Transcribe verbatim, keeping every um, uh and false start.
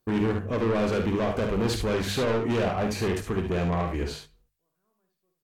reader. Otherwise, I'd be locked up in this place. So, yeah, I'd say it's pretty damn obvious.